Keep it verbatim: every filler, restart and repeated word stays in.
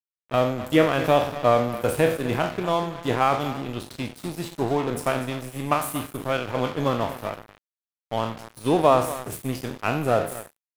Ähm, die haben einfach ähm, das Heft in die Hand genommen, die haben die Industrie zu sich geholt, und zwar indem sie sie massiv gefördert haben und immer noch fördern. Und sowas ist nicht im Ansatz